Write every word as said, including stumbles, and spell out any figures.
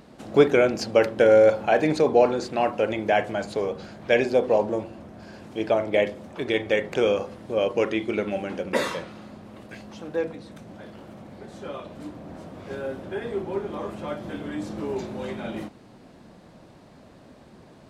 quick runs, but uh, I think so ball is not turning that much, so that is the problem. We can't get get that uh, uh, particular momentum that time. So there is. Yes, uh, uh, today you bowled a lot of short deliveries to Moeen Ali.